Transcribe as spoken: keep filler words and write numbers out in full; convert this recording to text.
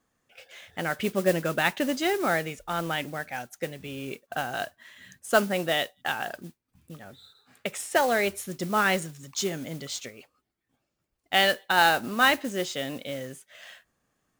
And are people going to go back to the gym, or are these online workouts going to be uh, something that, uh, you know, accelerates the demise of the gym industry? And uh, my position is